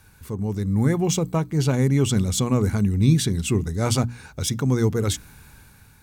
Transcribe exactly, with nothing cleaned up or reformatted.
informó de nuevos ataques aéreos en la zona de Han Yunis, en el sur de Gaza, así como de operaciones